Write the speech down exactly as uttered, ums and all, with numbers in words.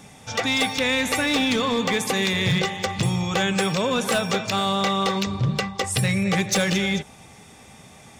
सृष्टि के संयोग से पूर्ण हो सब काम। सिंह चढ़ी